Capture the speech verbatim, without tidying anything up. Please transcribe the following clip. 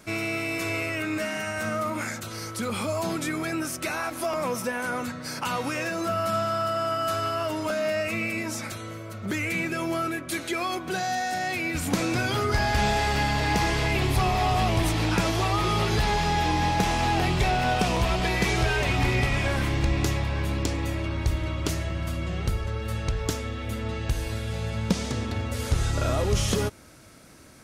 now to hold you when the sky falls down. I will always be the one who took your place. When the rain falls, I won't let go. I'll be right here. I will show